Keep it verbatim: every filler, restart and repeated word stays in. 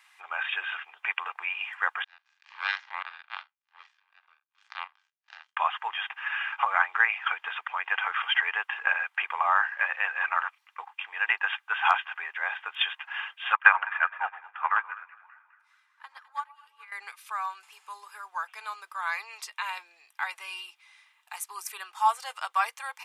the messages of the people that we represent. Possible, just how angry, how disappointed, how frustrated uh, people are uh, in, in our local community. This this has to be addressed. It's just simply unacceptable. We don't tolerate it anymore. And what are you hearing from people who are working on the ground? Um, are they, I suppose, feeling positive about the repair?